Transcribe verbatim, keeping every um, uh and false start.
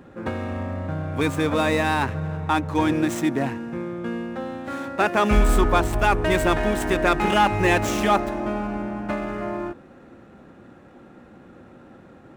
вызывая огонь на себя. Потому супостат не запустит обратный отсчет.